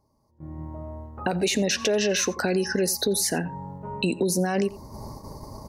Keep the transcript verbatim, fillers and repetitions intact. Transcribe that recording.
abyśmy szczerze szukali Chrystusa i uznali